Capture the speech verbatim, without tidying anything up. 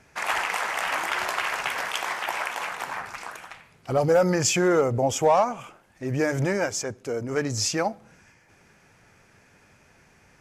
Alors, mesdames, messieurs, bonsoir et bienvenue à cette nouvelle édition